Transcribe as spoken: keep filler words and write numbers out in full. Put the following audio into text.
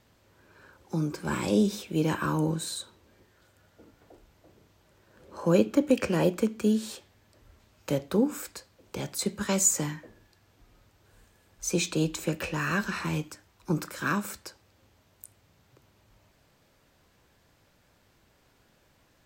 und weich wieder aus. Heute begleitet dich der Duft der Zypresse. Sie steht für Klarheit und Kraft.